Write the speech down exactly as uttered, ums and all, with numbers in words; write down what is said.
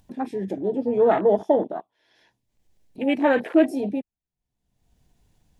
它是整个就是有点落后的，因为它的科技并